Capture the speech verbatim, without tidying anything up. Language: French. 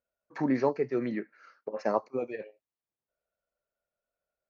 tous les gens qui étaient au milieu. Bon, c'est un peu aberrant.